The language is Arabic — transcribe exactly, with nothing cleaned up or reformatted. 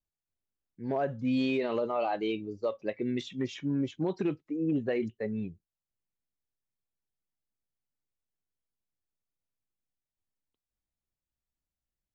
مؤديين، الله ينور عليك بالظبط، لكن مش مش مش مطرب تقيل زي التانيين.